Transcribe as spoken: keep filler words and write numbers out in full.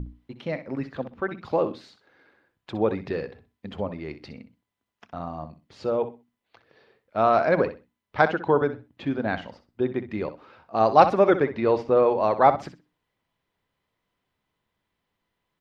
he can't at least come pretty close to what he did in twenty eighteen. Um, so uh, anyway, Patrick Corbin to the Nationals. Big, big deal. Uh, lots of other big deals, though. Uh, Robinson